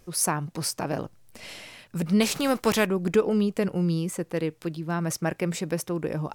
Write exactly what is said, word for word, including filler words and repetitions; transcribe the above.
tu sám postavil. V dnešním pořadu Kdo umí, ten umí se tedy podíváme s Markem Šebestou do jeho